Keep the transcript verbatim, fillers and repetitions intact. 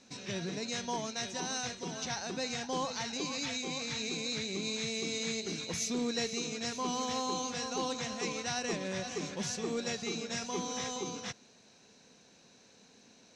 قبله ما نجف کعبه ما علی اصول دین ما ولای حیدره اصول دین ما